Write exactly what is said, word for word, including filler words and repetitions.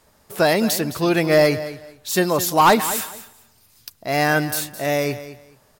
things, including a sinless life and a